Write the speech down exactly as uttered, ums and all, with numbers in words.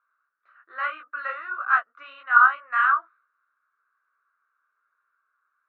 Lay blue at D nine now.